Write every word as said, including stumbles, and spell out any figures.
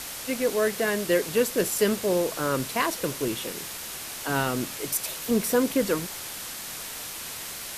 to get work done. They're just a simple um, task completion. Um, it's taking some kids a